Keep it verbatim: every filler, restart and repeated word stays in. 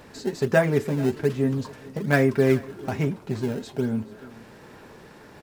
It's a daily thing with pigeons. It may be a heaped dessert spoon.